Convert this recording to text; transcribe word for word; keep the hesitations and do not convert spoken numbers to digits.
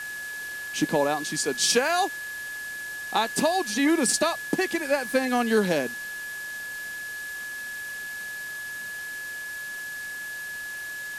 She called out and she said, Shell, I told you to stop picking at that thing on your head.